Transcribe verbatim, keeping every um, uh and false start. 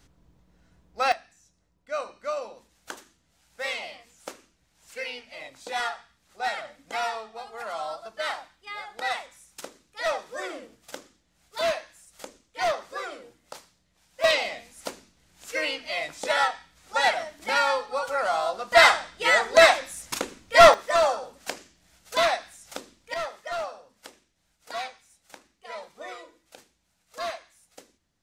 Let's go gold! Fans, scream and shout, let them know what we're all about. Yeah, let's go blue! Let's go blue! Fans, scream and shout, let them know what we're all about. Yeah, let's go gold! Let's go gold! Let's go blue! Let's